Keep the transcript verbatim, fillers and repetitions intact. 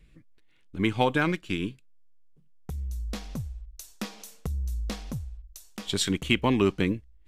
Let me hold down the key. Just going to keep on looping.